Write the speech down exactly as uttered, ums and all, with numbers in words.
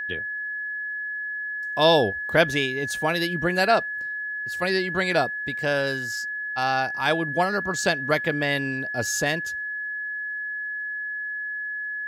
do. Oh, Krebsy, it's funny that you bring that up. It's funny that you bring it up because uh, I would one hundred percent recommend Ascent.